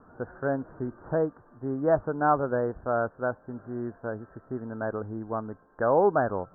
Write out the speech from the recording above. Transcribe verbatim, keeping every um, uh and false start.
the French who take the yet another day for Sébastien Jouvre, uh, who's receiving the medal. He won the gold medal